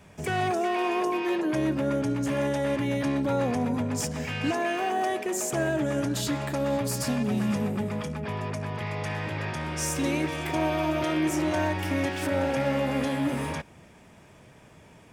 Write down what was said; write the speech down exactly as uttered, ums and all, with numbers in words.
Thrown in ribbons and in bones, like a siren she calls to me. Sleep comes like a drone.